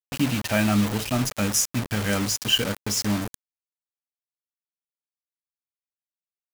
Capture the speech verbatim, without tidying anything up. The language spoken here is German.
die Teilnahme Russlands als imperialistische Aggression.